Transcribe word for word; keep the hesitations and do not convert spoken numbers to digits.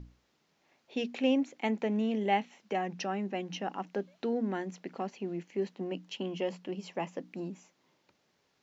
he claims Anthony left their joint venture after two months because he refused to make changes to his recipes